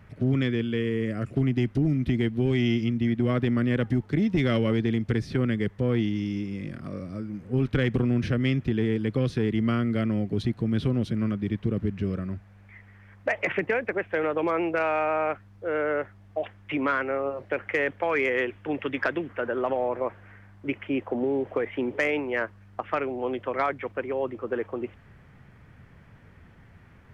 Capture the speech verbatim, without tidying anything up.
alcune delle, alcuni dei punti che voi individuate in maniera più critica, o avete l'impressione che poi a, oltre ai pronunciamenti le, le cose rimangano così come sono, se non addirittura peggiorano? Beh, effettivamente questa è una domanda eh, ottima, no? Perché poi è il punto di caduta del lavoro di chi comunque si impegna a fare un monitoraggio periodico delle condizioni